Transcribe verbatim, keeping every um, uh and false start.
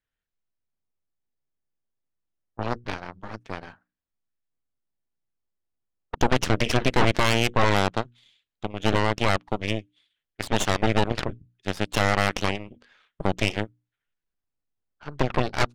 बहुत प्यारा, बहुत प्यारा। तो मैं छोटी-छोटी कविताएँ ही पढ़ रहा था, तो मुझे लगा कि आपको भी इसमें शामिल करूँ, जैसे चार आठ लाइन होती हैं। हाँ, बिल्कुल, आप